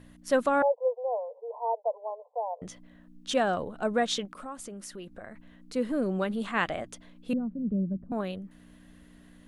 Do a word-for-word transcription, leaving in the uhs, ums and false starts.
So far as was known, he had but one friend, Joe, a wretched crossing sweeper, to whom, when he had it, he often gave a coin.